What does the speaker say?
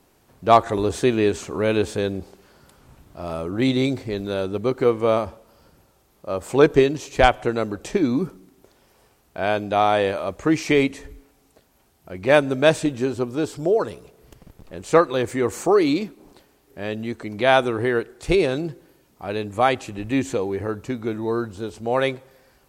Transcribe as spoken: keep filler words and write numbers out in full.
Doctor Lucilius read us in uh, reading in the, the book of uh, uh, Philippians, chapter number two, and I appreciate again the messages of this morning. And certainly if you're free and you can gather here at ten, I'd invite you to do so. We heard two good words this morning.